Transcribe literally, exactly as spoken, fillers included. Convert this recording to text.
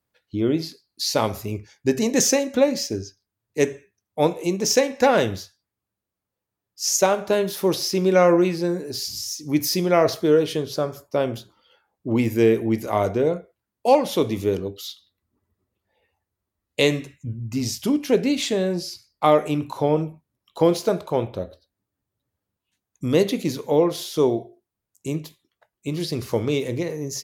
Here is something that in the same places, at on in the same times, sometimes for similar reasons, with similar aspirations, sometimes with uh, with other, also develops. And these two traditions are in con- constant contact. Magic is also in- interesting for me. Again, it's